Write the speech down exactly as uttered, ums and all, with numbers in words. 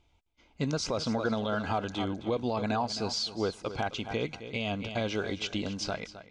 In this lesson, we're going to learn how to do weblog analysis with Apache Pig and Azure H D Insight.